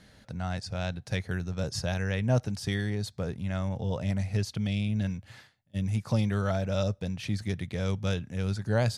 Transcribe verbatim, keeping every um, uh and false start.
the night, so I had to take her to the vet Saturday. Nothing serious, but, you know, a little antihistamine, and, and he cleaned her right up, and she's good to go. But it was aggressive.